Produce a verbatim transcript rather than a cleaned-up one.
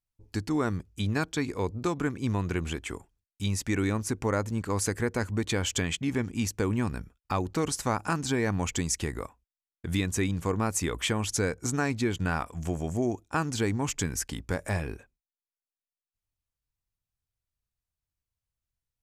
tytułem Inaczej o dobrym i mądrym życiu. Inspirujący poradnik o sekretach bycia szczęśliwym i spełnionym, autorstwa Andrzeja Moszczyńskiego. Więcej informacji o książce znajdziesz na w w w kropka andrzej moszczyński kropka p l.